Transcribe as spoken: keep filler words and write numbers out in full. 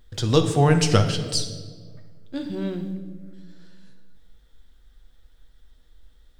to look for instructions. Mm-hmm.